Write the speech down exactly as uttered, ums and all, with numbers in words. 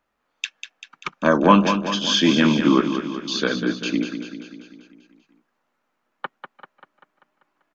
"I want to see him do it," said the chief.